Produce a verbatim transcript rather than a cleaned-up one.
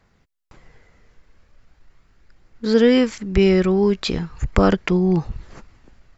взрыв в бейруте в порту